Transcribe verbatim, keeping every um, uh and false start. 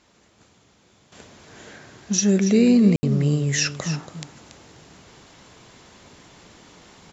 желейный мишка